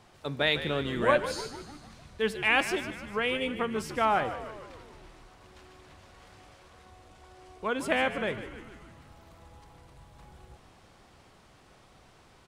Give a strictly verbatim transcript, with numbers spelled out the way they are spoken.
I'm banking on you, Reps. What? There's acid raining from the sky. What is happening?